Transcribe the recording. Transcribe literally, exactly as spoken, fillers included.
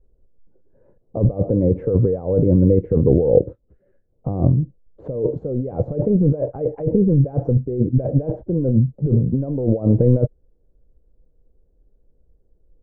about the nature of reality and the nature of the world. Um, so, so yeah, so I think that, that I, I think that that's a big, that, that's been the, the number one thing that's